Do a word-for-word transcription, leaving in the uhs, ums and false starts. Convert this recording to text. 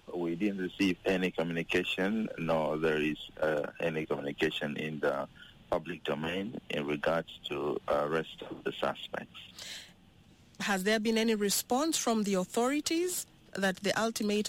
We didn't receive any communication, nor there is uh, any communication in the public domain in regards to arrest of the suspects. Has there been any response from the authorities that the ultimatum